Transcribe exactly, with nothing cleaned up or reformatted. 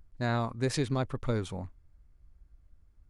Now, this is my proposal.